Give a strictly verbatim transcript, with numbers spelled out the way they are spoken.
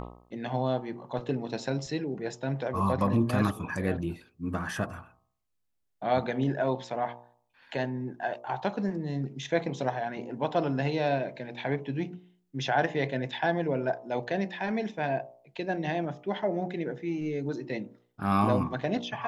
إن هو بيبقى قاتل متسلسل وبيستمتع اه، بقتل بموت انا الناس في الحاجات وبتاع. دي، بعشقها. اه جميل قوي بصراحة. كان اعتقد ان مش فاكر بصراحة، يعني البطلة اللي هي كانت حبيبته دي، مش عارف هي كانت حامل ولا لأ. لو كانت حامل فكده النهاية مفتوحة وممكن يبقى في جزء تاني. لو اه، ما كانتش